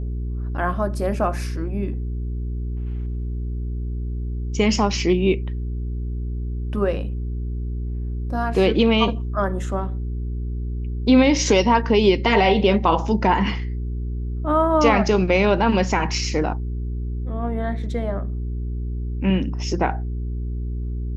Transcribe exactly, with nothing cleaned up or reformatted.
然后减少食欲。减少食欲。对。但对，因为啊，你说。因为水它可以带来一点饱腹感，哦，这样就没有那么想吃了。哦，原来是这样。嗯，是的。